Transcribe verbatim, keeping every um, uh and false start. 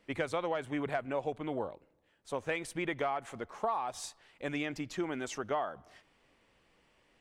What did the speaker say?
because otherwise we would have no hope in the world. So thanks be to God for the cross and the empty tomb in this regard.